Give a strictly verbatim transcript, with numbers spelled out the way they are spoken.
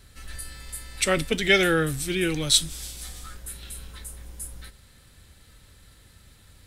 tried to put together a video lesson.